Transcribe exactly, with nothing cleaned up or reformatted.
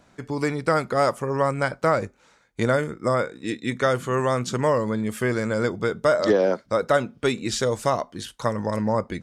people, then you don't go out for a run that day. You know, like you, you go for a run tomorrow when you're feeling a little bit better. Yeah. Like, don't beat yourself up. It's kind of one of my big